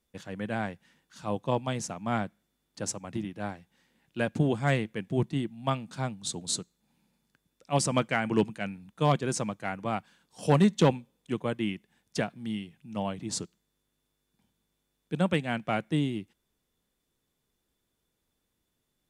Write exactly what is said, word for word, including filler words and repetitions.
ใครไม่ได้เขาก็ไม่สามารถจะสมาธิดีได้และผู้ให้เป็นผู้ที่มั่งคั่งสูงสุดเอาสมการรวมกันก็จะได้สมการว่าคนที่จมอยู่กับอดีตจะมีน้อยที่สุดเป็นต้องไปงานปาร์ตี้